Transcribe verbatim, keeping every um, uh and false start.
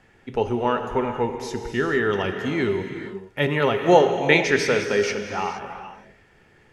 people who aren't quote unquote superior like you, and you're like, well, nature says they should die.